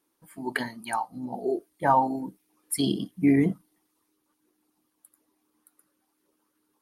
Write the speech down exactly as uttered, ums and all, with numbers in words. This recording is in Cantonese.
附近有無幼稚園？